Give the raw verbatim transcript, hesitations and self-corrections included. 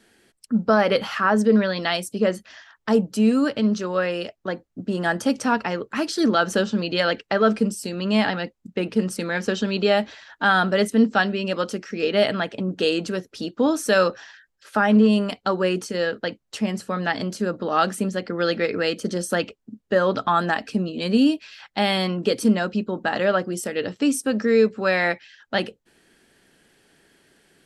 but it has been really nice because I do enjoy like being on TikTok. I, I actually love social media. Like I love consuming it. I'm a big consumer of social media. Um, but it's been fun being able to create it and like engage with people. So finding a way to like transform that into a blog seems like a really great way to just like build on that community and get to know people better. Like we started a Facebook group where like